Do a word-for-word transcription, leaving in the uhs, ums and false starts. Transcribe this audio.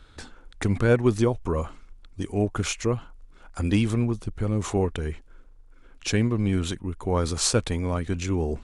Compared with the opera, the orchestra, and even with the pianoforte, chamber music requires a setting like a jewel.